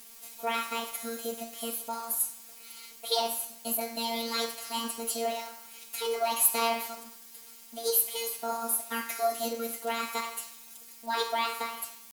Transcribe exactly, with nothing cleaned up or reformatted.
Graphite coated the P I S balls. P I S is a very light plant material, kind of like styrofoam. These P I S balls are coated with graphite, white graphite.